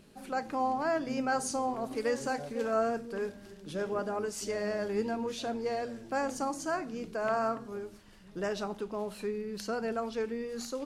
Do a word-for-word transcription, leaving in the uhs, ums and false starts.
Flacon, un limaçon, enfiler sa culotte. Je vois dans le ciel une mouche à miel, pinçant sa guitare. Les gens tout confus sonnaient l'Angélus.